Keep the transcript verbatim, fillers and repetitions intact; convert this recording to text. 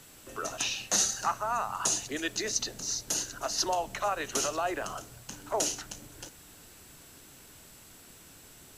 Brush. Aha! In the distance, a small cottage with a light on. Hope.